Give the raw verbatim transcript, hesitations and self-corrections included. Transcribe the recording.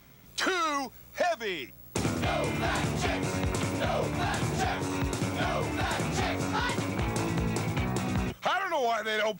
Too heavy! No fat chicks! No fat chicks! No fat chicks! I don't know why they don't